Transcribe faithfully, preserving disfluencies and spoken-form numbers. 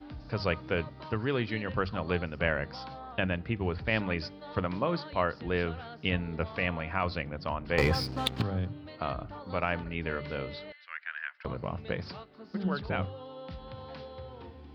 because like the the really junior personnel live in the barracks, and then people with families, for the most part, live in the family housing that's on base. Right. Uh, but I'm neither of those, so I kind of have to live off base, which works out.